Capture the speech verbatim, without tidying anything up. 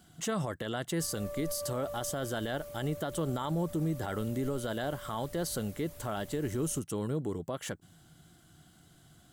तुमच्या हॉटेलाचें संकेतस्थळ आसा जाल्यार आनी ताचो नामो तुमी धाडून दिलो जाल्यार हांव त्या संकेतथळाचेर ह्यो सुचोवण्यो बरोवपाक शकतां.